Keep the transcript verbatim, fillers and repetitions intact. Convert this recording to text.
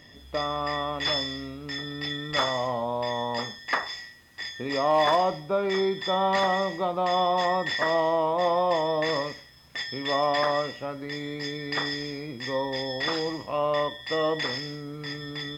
Shri Advaita Gadadhar Shivasadi Gaur Bhakta Vrinda